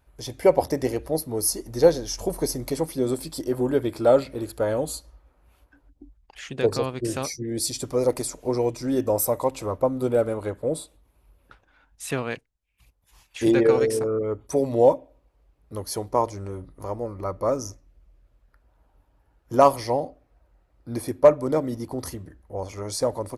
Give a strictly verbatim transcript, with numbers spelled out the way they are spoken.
J'ai pu apporter des réponses moi aussi. Déjà, je je trouve que c'est une question philosophique qui évolue avec l'âge et l'expérience. Je suis C'est-à-dire d'accord avec que ça. tu, si je te pose la question aujourd'hui et dans cinq ans, tu vas pas me donner la même réponse. C'est vrai. Je suis Et d'accord avec ça. euh, pour moi, donc si on part d'une vraiment de la base, l'argent ne fait pas le bonheur, mais il y contribue. Bon, je sais encore une fois